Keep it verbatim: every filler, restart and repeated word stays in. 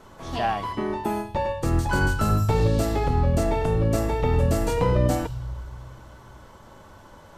ใช่